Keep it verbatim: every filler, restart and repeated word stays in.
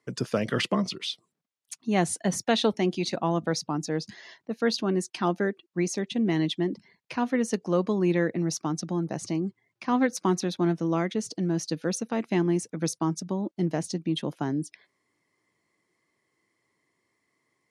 to thank our sponsors. Yes, a special thank you to all of our sponsors. The first one is Calvert Research and Management. Calvert is a global leader in responsible investing. Calvert sponsors one of the largest and most diversified families of responsible invested mutual funds.